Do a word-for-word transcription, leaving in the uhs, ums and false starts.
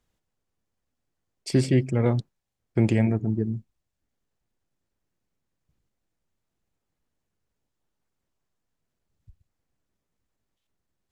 Sí, sí, claro. Te entiendo, te entiendo.